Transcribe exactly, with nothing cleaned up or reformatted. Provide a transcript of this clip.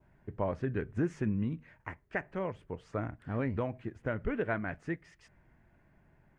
est passé de dix virgule cinq à quatorze pour cent. Ah oui. Donc, c'est un peu dramatique ce qui